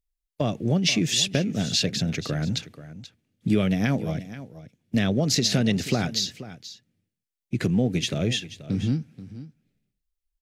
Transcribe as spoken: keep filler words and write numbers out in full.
But once you've spent that six hundred grand, you own it outright. Now, once it's turned into flats, you can mortgage those. Mm-hmm.